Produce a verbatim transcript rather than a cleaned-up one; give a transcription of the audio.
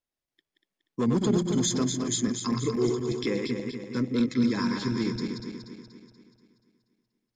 We moeten de toestand dus met andere ogen bekijken dan enkele jaren geleden.